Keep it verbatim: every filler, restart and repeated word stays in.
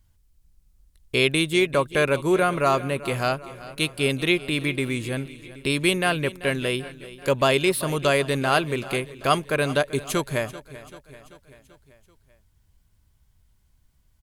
ADG doctor Raghuram ਰਾਵ ਨੇ ਕਿਹਾ ਕਿ ਕੇਂਦਰੀ ਟੀਬੀ ਡਿਵੀਜ਼ਨ ਟੀਬੀ ਨਾਲ ਨਿਪਟਣ ਲਈ ਕਬਾਇਲੀ ਸਮੁਦਾਇ ਦੇ ਨਾਲ ਮਿਲ ਕੇ ਕੰਮ ਕਰਨ ਦਾ ਇੱਛੁਕ ਹੈ।